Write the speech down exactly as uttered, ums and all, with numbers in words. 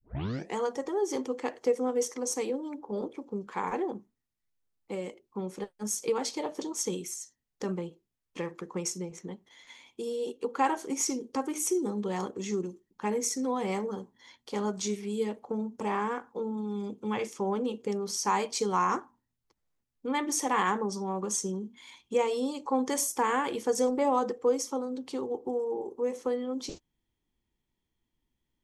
Ela até deu um exemplo, que teve uma vez que ela saiu num encontro com um cara, é, com um francês, eu acho que era francês também, pra- por coincidência, né? E o cara ensin, tava ensinando ela, eu juro, o cara ensinou ela que ela devia comprar um, um iPhone pelo site lá, não lembro se era Amazon ou algo assim, e aí contestar e fazer um B O depois falando que o, o, o iPhone não tinha